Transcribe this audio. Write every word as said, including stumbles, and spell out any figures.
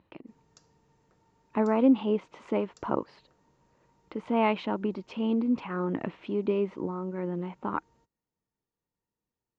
I write in haste to save post, to say I shall be detained in town a few days longer than I thought.